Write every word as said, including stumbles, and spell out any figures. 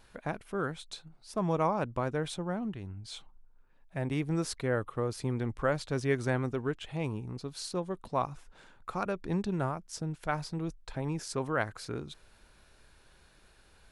at first somewhat awed by their surroundings, and even the Scarecrow seemed impressed as he examined the rich hangings of silver cloth caught up into knots and fastened with tiny silver axes.